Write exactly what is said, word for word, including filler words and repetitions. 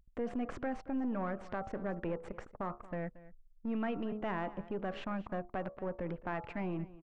There's an express from the north, stops at Rugby at six o'clock, sir. You might meet that if you left Shorncliffe by the four thirty-five train.